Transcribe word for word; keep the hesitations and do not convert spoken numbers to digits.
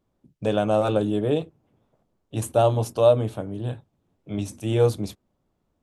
De la nada lo llevé y estábamos toda mi familia, mis tíos, mis